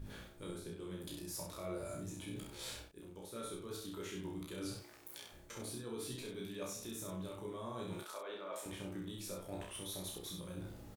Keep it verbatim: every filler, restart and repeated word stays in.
Euh, c'était le domaine qui était central à mes études. Et donc pour ça, ce poste qui cochait beaucoup de cases. Je considère aussi que la biodiversité c'est un bien commun et donc travailler dans la fonction publique ça prend tout son sens pour ce domaine.